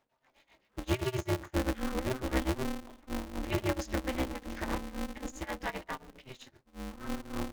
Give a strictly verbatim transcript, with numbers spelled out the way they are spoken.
Duties include reviewing videos to minute track and set diet application.